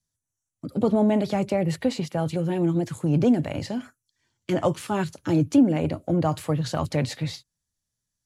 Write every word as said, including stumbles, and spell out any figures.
Want op het moment dat jij ter discussie stelt, joh, zijn we nog met de goede dingen bezig? En ook vraagt aan je teamleden om dat voor zichzelf ter discussie